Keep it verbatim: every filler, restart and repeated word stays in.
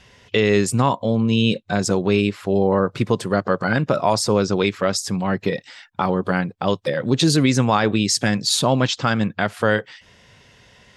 is not only as a way for people to rep our brand, but also as a way for us to market our brand out there, which is the reason why we spent so much time and effort